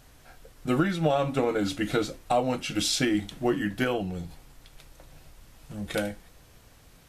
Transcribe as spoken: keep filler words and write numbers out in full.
The reason why I'm doing it is because I want you to see what you're dealing with. Okay?